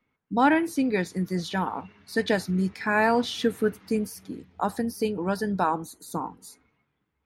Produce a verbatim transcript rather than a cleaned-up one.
Modern singers in this genre, such as Mikhail Shufutinsky, often sing Rosenbaum's songs.